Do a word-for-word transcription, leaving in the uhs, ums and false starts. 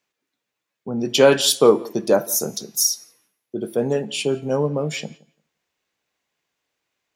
When the judge spoke the death sentence, the defendant showed no emotion.